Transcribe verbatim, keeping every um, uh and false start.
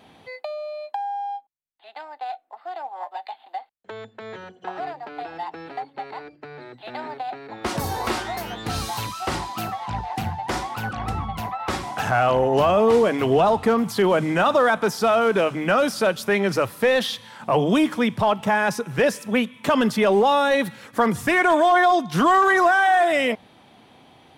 自動でお風呂を沸かします。お風呂の線はしましたか？自動でお風呂をお風呂の線は Hello and welcome to another episode of No Such Thing as a Fish, a weekly podcast, this week coming to you live from Theatre Royal Drury Lane.